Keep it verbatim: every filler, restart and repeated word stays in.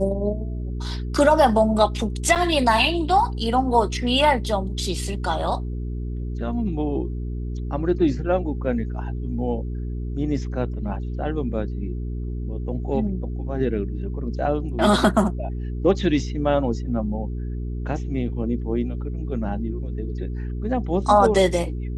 오. 그러면 뭔가 복장이나 행동 이런 거 주의할 점 혹시 있을까요? 복장은 뭐 아무래도 이슬람 국가니까 아주 뭐 미니 스커트나 아주 짧은 바지, 뭐 똥꼬 음. 똥꼬 바지라 그러죠. 그런 작은 거 입으면 되니까 노출이 심한 옷이나 뭐 가슴이 훤히 보이는 그런 건 안 입으면 되고, 저 그냥 어, 보수적으로 네네.